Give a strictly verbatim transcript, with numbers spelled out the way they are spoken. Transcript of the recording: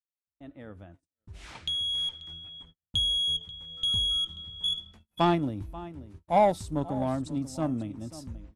and air vents. Finally, Finally all smoke all alarms smoke need alarms some maintenance. Need some maintenance.